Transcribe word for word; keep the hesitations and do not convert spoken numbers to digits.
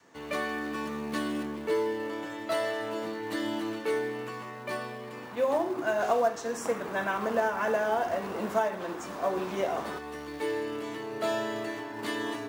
اليوم أول جلسة بدنا نعملها على الانفايرمنت أو البيئة.